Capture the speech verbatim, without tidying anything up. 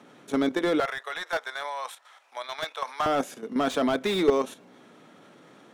En el cementerio de La Recoleta tenemos monumentos más, más llamativos.